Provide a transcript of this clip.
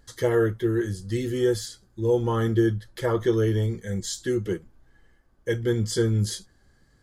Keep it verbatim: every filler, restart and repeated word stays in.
His character is devious, low-minded, calculating, and stupid. Edmondson's